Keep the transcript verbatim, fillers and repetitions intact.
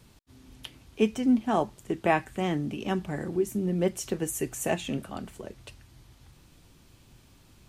It didn't help that back then the empire was in the midst of a succession conflict.